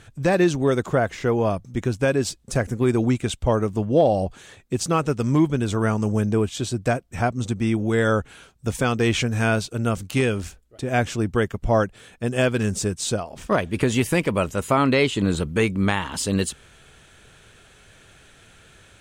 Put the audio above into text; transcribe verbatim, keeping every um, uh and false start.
that is where the cracks show up, because that is technically the weakest part of the wall. It's not that the movement is around the window. It's just that that happens to be where the foundation has enough give to actually break apart and evidence itself. Right, because you think about it, the foundation is a big mass, and it's